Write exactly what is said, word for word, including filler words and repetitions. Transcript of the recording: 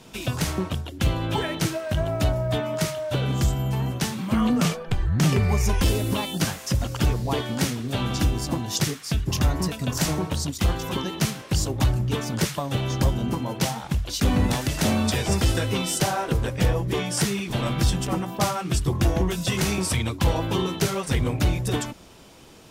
It was a clear black night, a clear white moon. Warren G was on the strips, trying to consume some slugs for the E, so I can get some phones rolling on my ride, chilling on the phone. Just the east side of the L B C, on a mission trying to find Mister Warren G. Seen a car full of girls, ain't no need to